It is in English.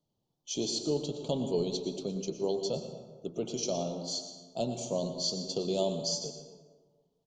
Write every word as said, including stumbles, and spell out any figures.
She escorted convoys between Gibraltar, the British Isles, and France until the armistice.